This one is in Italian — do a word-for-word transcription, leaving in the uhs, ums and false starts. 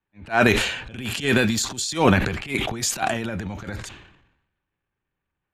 richieda discussione, perché questa è la democrazia.